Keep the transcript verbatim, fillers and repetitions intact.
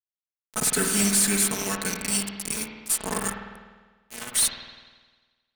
after being sued for more than eighteen for years.